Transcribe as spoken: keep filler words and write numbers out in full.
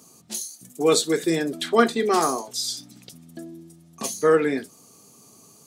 was within twenty miles of Berlin.